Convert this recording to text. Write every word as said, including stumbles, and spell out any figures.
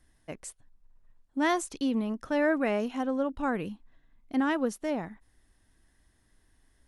sixth. Last evening Clara Ray had a little party, and I was there.